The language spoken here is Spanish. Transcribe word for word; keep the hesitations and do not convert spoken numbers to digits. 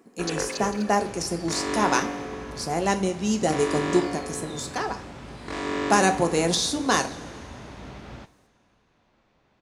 el estándar que se buscaba, o sea, la medida de conducta que se buscaba para poder sumar